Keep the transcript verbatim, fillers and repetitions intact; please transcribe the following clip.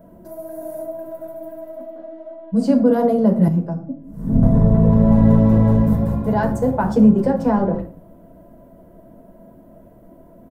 मुझे बुरा नहीं लग रहा है काकू। विराट सिर्फ आखिर दीदी का ख्याल रख।